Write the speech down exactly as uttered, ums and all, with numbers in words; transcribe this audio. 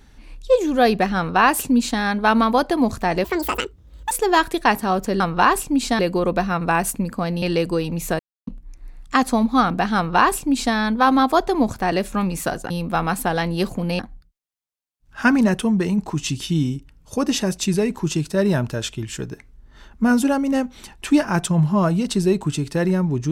یه جورایی به هم وصل میشن و مواد مختلف میسازن. مثل وقتی قطعات هم وصل میشن، لگو رو به هم وصل میکنی، لگویی میسازیم. اتم ها هم به هم وصل میشن و مواد مختلف رو میسازیم و مثلا یه خونه. همین اتم به این کوچیکی خودش از چیزای کوچکتری هم تشکیل شده. منظورم اینه توی اتم ها یه چیزای کوچکتری هم وجود